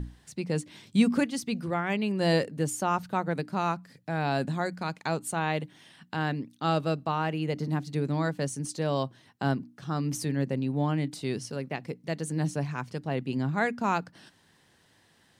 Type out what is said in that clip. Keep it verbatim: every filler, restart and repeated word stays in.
because you could just be grinding the the soft cock or the cock, uh, the hard cock outside um, of a body that didn't have to do with an orifice and still um, come sooner than you wanted to. So like that could, that doesn't necessarily have to apply to being a hard cock.